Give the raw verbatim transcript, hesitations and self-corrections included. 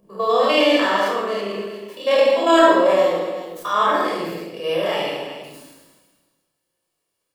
ഗോവയിലെ താജ്ഹോട്ടലിൽ എപ്പോൾ പോയാലും ആള് തിരിച്ച് ഏഴായിരം.